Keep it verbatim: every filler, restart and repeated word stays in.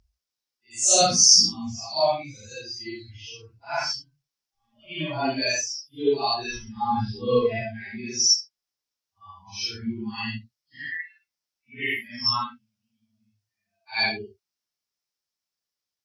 It sucks um, talking because this video is pretty short and fast. Let me know how you guys feel about this in the comments below. If you have any ideas, um, I'm sure you will mind. Amazon, I will